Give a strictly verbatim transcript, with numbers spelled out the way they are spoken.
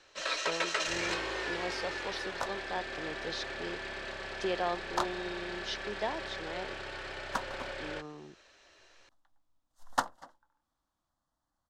Quando não é só força de vontade, também tens que ter alguns cuidados, não é? Não...